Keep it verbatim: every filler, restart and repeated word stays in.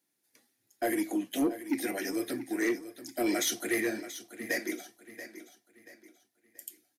Agricultor i treballador temporer en la sucrera d'Épila.